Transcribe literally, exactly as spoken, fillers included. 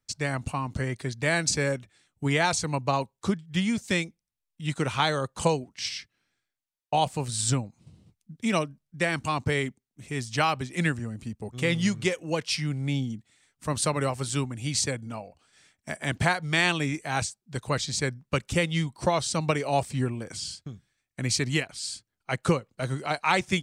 Dan Pompei, because Dan said, we asked him about, could do you think you could hire a coach off of Zoom? You know, Dan Pompei, his job is interviewing people. Can mm. you get what you need from somebody off of Zoom? And he said no. And Pat Manley asked the question, said, but can you cross somebody off your list? Hmm. And he said, yes, I could. I, could I, I think